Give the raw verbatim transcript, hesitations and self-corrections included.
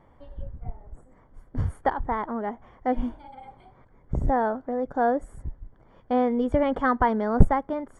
Stop that. Oh my god. Okay. So, really close. And these are going to count by milliseconds.